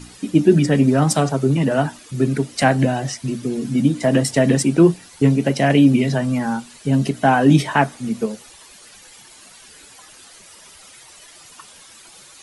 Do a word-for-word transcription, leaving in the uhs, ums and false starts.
itu bisa dibilang salah satunya adalah bentuk cadas gitu. Jadi cadas-cadas itu yang kita cari biasanya, yang kita lihat gitu.